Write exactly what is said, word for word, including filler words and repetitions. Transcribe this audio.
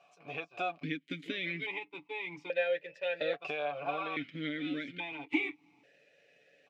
Hit the hit the thing. We're gonna hit the thing, so now we can time the okay, episode. Okay, let me. Right.